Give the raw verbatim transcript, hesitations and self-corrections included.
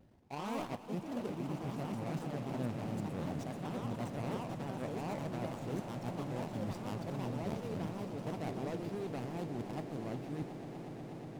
all fifty to eighty percent less negative environments. That's not that's all about we're all about safe, ethical, and responsible. Luxury behind you. Put that luxury behind you. Have the luxury.